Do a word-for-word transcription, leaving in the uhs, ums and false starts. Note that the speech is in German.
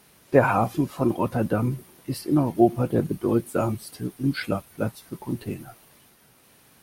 Der Hafen von Rotterdam ist in Europa der bedeutsamste Umschlagplatz für Container.